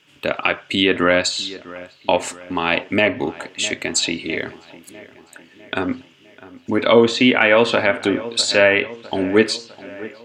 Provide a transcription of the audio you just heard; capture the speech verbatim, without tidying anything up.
the I P address of my MacBook, as you can see here. Um, with O S C I also have to say on which